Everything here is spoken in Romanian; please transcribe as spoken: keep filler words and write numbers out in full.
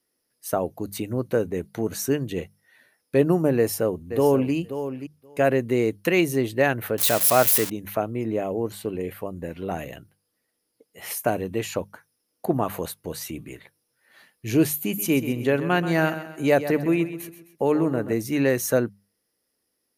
sau cuținută de pur sânge, pe numele său Dolly, care de treizeci de ani făcea parte din familia Ursulei von der Leyen. Stare de șoc. Cum a fost posibil? Justiției din Germania i-a trebuit o lună de zile să-l